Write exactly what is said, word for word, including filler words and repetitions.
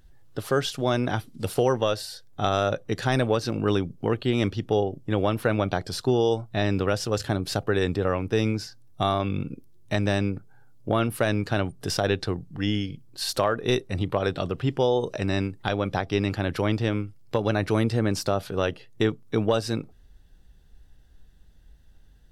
The first one, the four of us, uh, it kind of wasn't really working, and people, you know, one friend went back to school, and the rest of us kind of separated and did our own things. Um, and then one friend kind of decided to restart it, and he brought in other people, and then I went back in and kind of joined him. But when I joined him and stuff, like it, it wasn't